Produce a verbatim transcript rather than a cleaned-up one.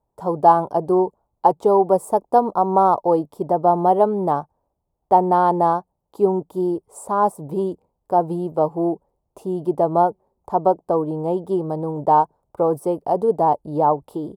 ꯊꯧꯗꯥꯡ ꯑꯗꯨ ꯑꯆꯧꯕ ꯁꯛꯇꯝ ꯑꯃ ꯑꯣꯏꯈꯤꯗꯕ ꯃꯔꯝꯅ ꯇꯟꯅꯥꯅ ꯀ꯭ꯌꯨꯡꯀꯤ ꯁꯥꯁ ꯚꯤ ꯀꯚꯤ ꯕꯍꯨ ꯊꯤꯒꯤꯗꯃꯛ ꯊꯕꯛ ꯇꯧꯔꯤꯉꯩꯒꯤ ꯃꯅꯨꯡꯗ ꯄ꯭ꯔꯣꯖꯦꯛꯠ ꯑꯗꯨꯗ ꯌꯥꯎꯈꯤ꯫